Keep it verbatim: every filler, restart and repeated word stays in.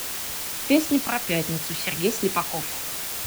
песни про пятницу сергей слепаков